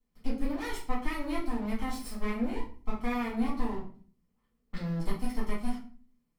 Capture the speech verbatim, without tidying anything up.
Ты понимаешь, пока нету, мне кажется, войны, пока нету каких-то таких